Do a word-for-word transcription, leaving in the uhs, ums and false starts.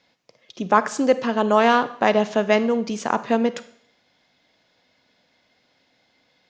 Die wachsende Paranoia bei der Verwendung dieser Abhörmethode